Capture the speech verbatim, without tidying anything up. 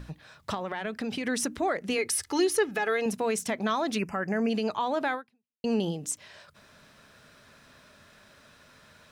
Colorado Computer Support, the exclusive Veterans Voice technology partner meeting all of our needs.